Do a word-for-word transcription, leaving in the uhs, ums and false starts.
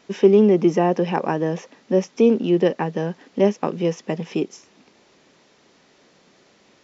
fulfilling the desire to help others, the stint yielded other, less obvious benefits.